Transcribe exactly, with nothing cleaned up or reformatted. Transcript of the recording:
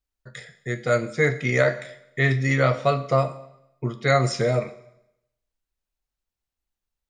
Eta antzerkiak ez dira falta urtean zehar.